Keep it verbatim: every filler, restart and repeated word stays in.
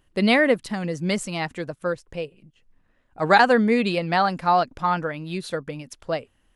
The narrative tone is missing after the first page, a rather moody and melancholic pondering usurping its place.